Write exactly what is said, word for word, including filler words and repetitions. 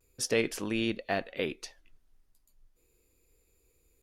States lead at eight.